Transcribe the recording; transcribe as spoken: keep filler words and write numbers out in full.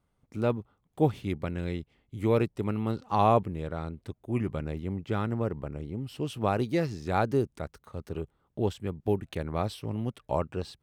مطلب کۄہ ہِوۍ بَنٲوۍ یورٕ تِمن منٛز آب نیران تہٕ کُلۍ بَنٲوِم جانور بَنٲوِم سُہ اوس واریاہ زیادٕ تَتھ خٲطرٕ اوس مےٚ بوٚڑ کیٚنواس اوٚنمُت آڈرَس